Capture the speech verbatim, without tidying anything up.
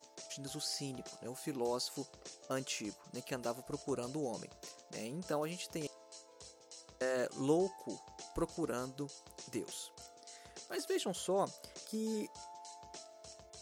o cínico, né, o filósofo antigo, né, que andava procurando o homem. Né? Então a gente tem é, louco procurando Deus. Mas vejam só que